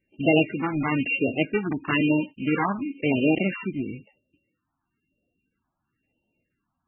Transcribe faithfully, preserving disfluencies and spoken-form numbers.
de la comandància republicana durant la Guerra Civil.